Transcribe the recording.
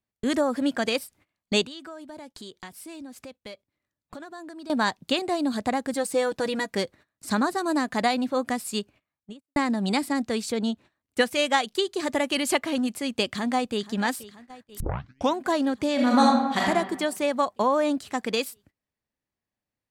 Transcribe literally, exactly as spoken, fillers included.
有働文子です。レディーゴー茨城明日へのステップ。この番組では現代の働く女性を取り巻くさまざまな課題にフォーカスし、リスナーの皆さんと一緒に女性が生き生き働ける社会について考えていきます。今回のテーマも働く女性を応援企画です。